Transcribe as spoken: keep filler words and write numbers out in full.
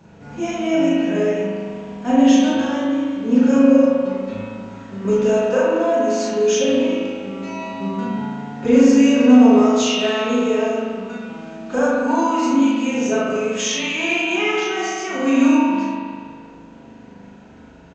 Пьянелый край, а между нами никого. Мы так давно не слышали призывного молчания, как узники, забывшие нежность и уют.